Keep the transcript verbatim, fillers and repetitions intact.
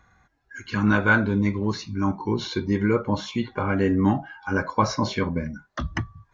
Le carnaval de Negros y Blancos se développe ensuite parallèlement à la croissance urbaine.